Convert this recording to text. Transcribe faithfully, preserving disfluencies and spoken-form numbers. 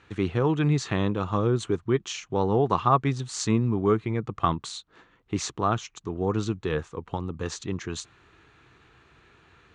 if he held in his hand a hose with which, while all the harpies of sin were working at the pumps, he splashed the waters of death upon the best interest.